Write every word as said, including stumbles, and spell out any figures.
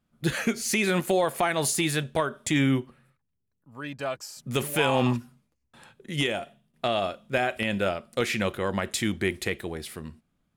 season four, final season, part two, Redux, the wow. film. Yeah, uh, that and uh, Oshinoko are my two big takeaways from